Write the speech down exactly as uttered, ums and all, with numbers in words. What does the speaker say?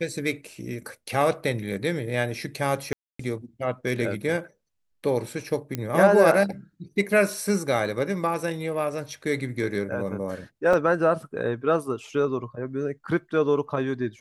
spesifik e, kağıt deniliyor değil mi? Yani şu kağıt şöyle gidiyor, bu kağıt böyle Evet. gidiyor. Doğrusu çok bilmiyorum. Ama bu ara Yani istikrarsız galiba değil mi? Bazen iniyor, bazen çıkıyor gibi görüyorum evet, bu, evet. bu ara. Yani bence artık e, biraz da şuraya doğru kayıyor. Böyle kriptoya doğru kayıyor diye